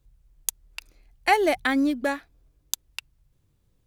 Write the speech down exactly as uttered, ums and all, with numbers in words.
Ele anyigba.